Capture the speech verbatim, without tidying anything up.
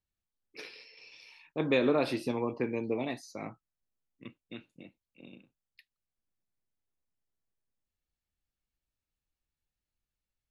E beh, allora ci stiamo contendendo Vanessa? Mm, mm, mm, mm.